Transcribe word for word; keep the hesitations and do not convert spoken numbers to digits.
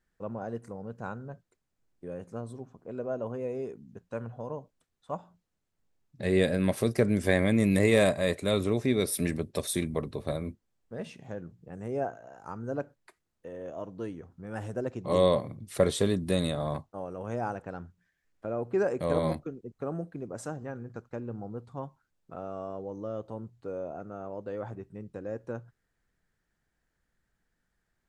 طالما قالت لمامتها عنك يبقى قالت لها ظروفك، الا بقى لو هي ايه بتعمل حوارات. صح. هي المفروض كانت مفهماني ان هي قالت لها ظروفي بس مش بالتفصيل برضه، فاهم. ماشي حلو، يعني هي عامله لك آه، ارضيه ممهده لك الدنيا. اه، فرشالي الدنيا، اه. اه لو هي على كلامها، فلو كده الكلام اه. ممكن الكلام ممكن يبقى سهل، يعني ان انت تكلم مامتها. آه والله يا طنط، آه، انا وضعي واحد اتنين تلاتة.